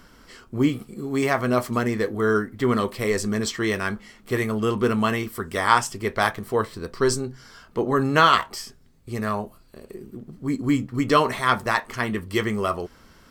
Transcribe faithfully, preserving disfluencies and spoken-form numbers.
We we have enough money that we're doing okay as a ministry, and I'm getting a little bit of money for gas to get back and forth to the prison, but we're not, you know, we we we don't have that kind of giving level.